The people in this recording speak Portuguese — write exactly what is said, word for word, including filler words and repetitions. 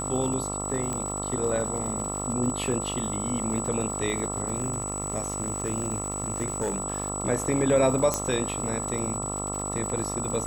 bolos que tem que levam muito chantilly, muita manteiga, pra mim, nossa, não tem, não tem como. Mas tem melhorado bastante, né? Tem, tem aparecido bastante.